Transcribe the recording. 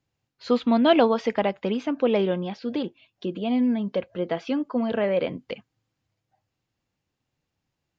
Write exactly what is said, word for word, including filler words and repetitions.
Sus monólogos se caracterizan por la ironía sutil, que tienen una interpretación como irreverente.